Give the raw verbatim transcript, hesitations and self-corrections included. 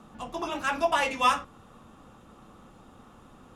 เอาก็มึงรำคาญก็ไปดิวะ